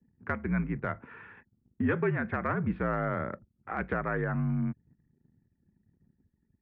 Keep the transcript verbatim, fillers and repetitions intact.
dekat dengan kita. Ya banyak cara, bisa acara yang